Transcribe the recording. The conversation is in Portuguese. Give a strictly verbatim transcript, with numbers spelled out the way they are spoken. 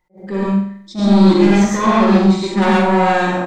que na escola a gente ficava